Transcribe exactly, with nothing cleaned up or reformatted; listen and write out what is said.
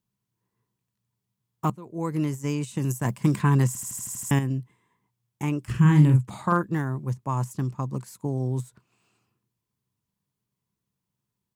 other organizations that can kind of send and kind mm. of partner with Boston Public Schools